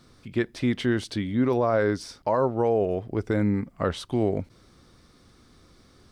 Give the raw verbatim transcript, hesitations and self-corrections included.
get teachers to utilize our role within our school